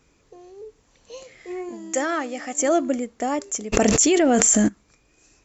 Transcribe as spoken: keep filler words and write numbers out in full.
да я хотела бы летать телепортироваться